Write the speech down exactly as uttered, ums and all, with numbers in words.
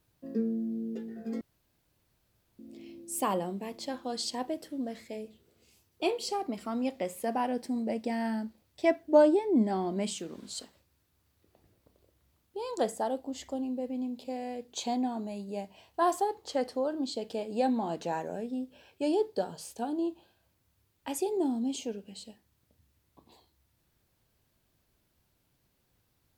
سلام بچه ها، شبتون بخیر. امشب میخوام یه قصه براتون بگم که با یه نامه شروع میشه. این قصه رو گوش کنیم ببینیم که چه نامه‌ایه و اصلا چطور میشه که یه ماجرایی یا یه داستانی از یه نامه شروع بشه.